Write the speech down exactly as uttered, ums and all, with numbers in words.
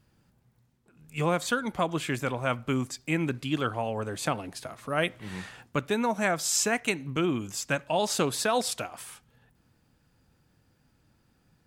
you'll have certain publishers that'll have booths in the dealer hall where they're selling stuff, right? Mm-hmm. But then they'll have second booths that also sell stuff.